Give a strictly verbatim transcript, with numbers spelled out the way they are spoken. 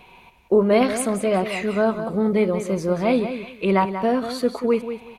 Omer sentait la fureur gronder dans ses oreilles et la peur secouer.